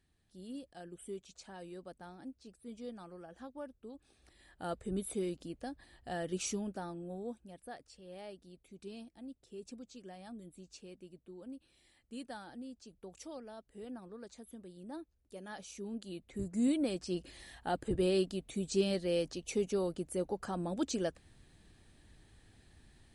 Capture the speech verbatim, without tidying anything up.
ki lukso chi cha yo batang an chik sun jo nalo la lakwar tu phemi chhe ki ta rikshung ta ngo nyarcha che gi thuden ani khe chibu chik la yang ngi che de gi tu ani di da ani chik dokcho la phe nalo la cha chun ba ina yana shungi thugu ne chik phebe gi thujen re chik chojo gi je ko kha mangbu chik la